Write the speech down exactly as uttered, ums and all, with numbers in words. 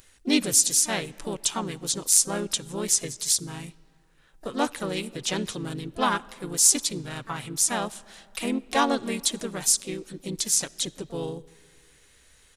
Needless to say, poor Tommy was not slow to voice his dismay. But luckily the gentleman in black, who was sitting there by himself, came gallantly to the rescue and intercepted the ball.